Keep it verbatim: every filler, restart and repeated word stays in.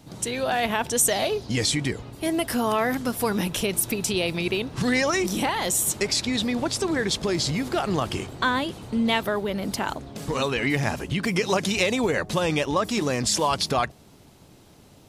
Do I have to say? Yes, you do. In the car before my kids' P T A meeting. Really? Yes. Excuse me, what's the weirdest place you've gotten lucky? I never win and tell. Well, there you have it. You can get lucky anywhere, playing at Lucky Land Slots dot com.